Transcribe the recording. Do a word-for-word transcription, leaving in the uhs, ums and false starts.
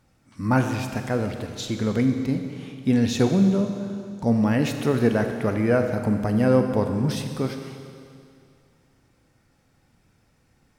más destacados del siglo veinte, y en el segundo con maestros de la actualidad acompañado por músicos